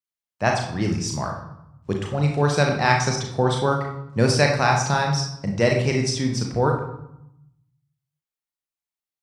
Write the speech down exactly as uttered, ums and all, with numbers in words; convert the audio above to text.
That's really smart. With twenty-four seven access to coursework, no set class times, and dedicated student support,